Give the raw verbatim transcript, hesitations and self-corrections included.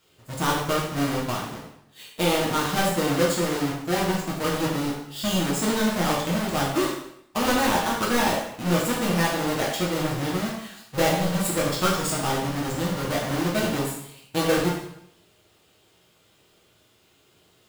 At the time of birth, we were fine. And my husband, literally four weeks before giving, he was sitting on the couch and he was like, oh my God, I forgot. You know, something happened with that trigger in his memory that he used to go to church with somebody when he was younger that knew the babies. And they